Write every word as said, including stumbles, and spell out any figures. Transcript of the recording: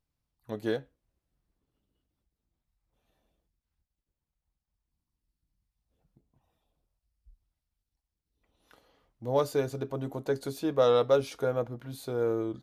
Ok. Bon, moi, c'est- ça dépend du contexte aussi. Bah, à la base, je suis quand même un peu plus euh,